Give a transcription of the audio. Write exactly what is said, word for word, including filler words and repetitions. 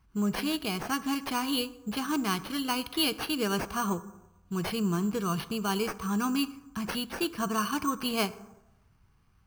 मुझे एक ऐसा घर चाहिए जहाँ नेचुरल लाइट की अच्छी व्यवस्था हो। मुझे मंद रोशनी वाले स्थानों में अजीब सी घबराहट होती है।